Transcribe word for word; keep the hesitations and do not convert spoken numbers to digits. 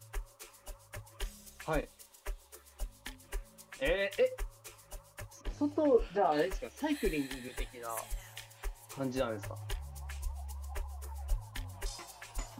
はい。えー、え、外、じゃああれですか、サイクリング的な感じなんですか？